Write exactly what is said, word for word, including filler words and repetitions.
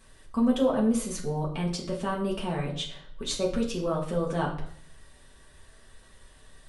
Commodore and Missus War entered the family carriage, which they pretty well filled up.